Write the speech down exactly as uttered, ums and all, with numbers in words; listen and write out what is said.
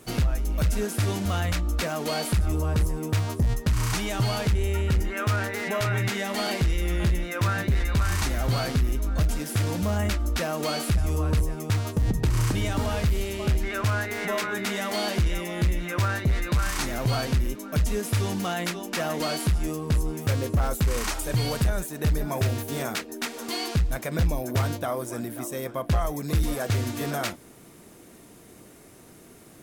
Otiso mai ya wasio. Mi awaye, boy mi awaye, mi awaye. Otiso mai ya wasio. Mi awaye, boy mi awaye, mi awaye. Otiso mai ya wasio. Let me password. Seven what chance them in my own fear. Na kemema one thousand if you say papa we need a dinner.